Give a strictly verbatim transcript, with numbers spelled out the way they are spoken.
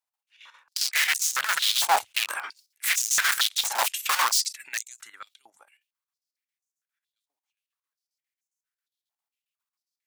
Fast negativa prover.